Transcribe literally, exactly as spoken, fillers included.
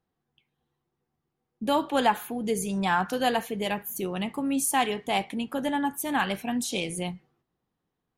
Dopo la fu designato dalla federazione commissario tecnico della nazionale francese.